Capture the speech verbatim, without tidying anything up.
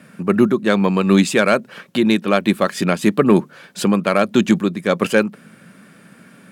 Penduduk yang memenuhi syarat kini telah divaksinasi penuh, sementara tujuh puluh tiga persen